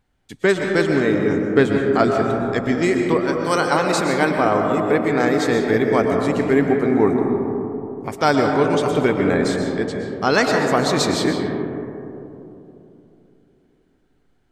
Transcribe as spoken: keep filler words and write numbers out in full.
Πες μου, πες μου, πες μου, αλήθεια. Επειδή τώρα, αν είσαι μεγάλη παραγωγή, πρέπει να είσαι περίπου αρ πι τζι και περίπου open world. Αυτά λέει ο κόσμος, αυτό πρέπει να είσαι. Έτσι. Αλλά έχεις αποφασίσει εσύ